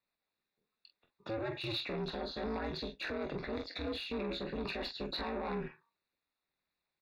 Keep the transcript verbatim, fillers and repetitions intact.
The registrant also might trade on political issues of interest to Taiwan.